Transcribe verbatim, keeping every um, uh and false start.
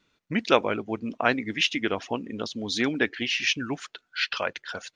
Mittlerweile wurden einige wichtige davon in das Museum der griechischen Luftstreitkräfte